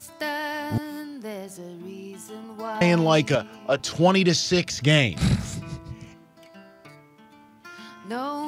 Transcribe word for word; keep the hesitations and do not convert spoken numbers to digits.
There's a reason why. In like a, a twenty to six game. No.